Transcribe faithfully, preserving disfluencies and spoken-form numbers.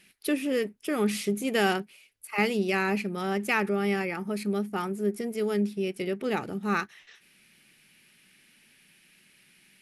就是这种实际的彩礼呀、什么嫁妆呀，然后什么房子经济问题解决不了的话，